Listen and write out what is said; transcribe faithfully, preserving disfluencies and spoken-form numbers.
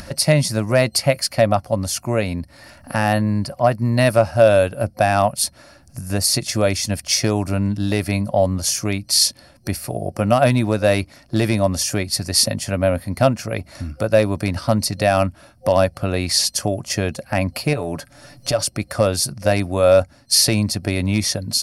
Attention, the red text came up on the screen, and I'd never heard about the situation of children living on the streets before. But not only were they living on the streets of this Central American country, mm. but they were being hunted down by police, tortured and killed just because they were seen to be a nuisance.